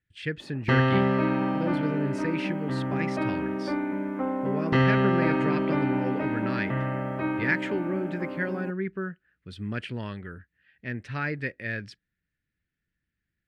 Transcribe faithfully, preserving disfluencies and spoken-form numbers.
Chips and jerky for those with an insatiable spice tolerance. But while the pepper may have dropped on the world overnight, the actual road to the Carolina Reaper was much longer and tied to Ed's